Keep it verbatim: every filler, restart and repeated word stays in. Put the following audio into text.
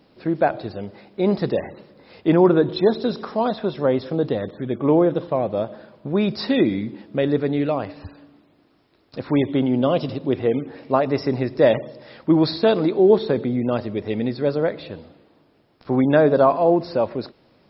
through baptism into death, in order that just as Christ was raised from the dead through the glory of the Father, we too may live a new life. If we have been united with him like this in his death, we will certainly also be united with him in his resurrection. For we know that our old self was